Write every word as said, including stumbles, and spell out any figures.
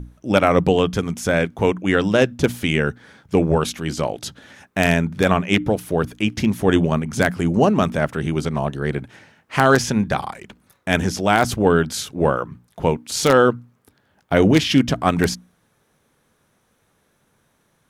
let out a bulletin that said, quote, "We are led to fear the worst result." And then on April fourth, eighteen forty-one, exactly one month after he was inaugurated, Harrison died. And his last words were, quote, "Sir, I wish you to understand